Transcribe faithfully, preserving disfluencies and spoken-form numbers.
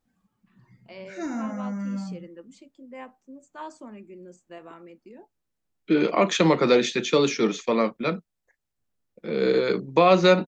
Ee, kahvaltıyı iş Ha. yerinde bu şekilde yaptınız. Daha sonra gün nasıl devam ediyor? Ee, akşama kadar işte çalışıyoruz falan filan. Ee, bazen